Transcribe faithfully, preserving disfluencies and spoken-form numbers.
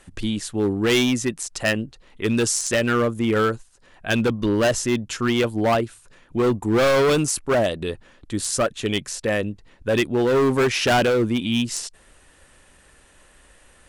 Peace will raise its tent in the center of the earth, and the blessed tree of life will grow and spread to such an extent that it will overshadow the east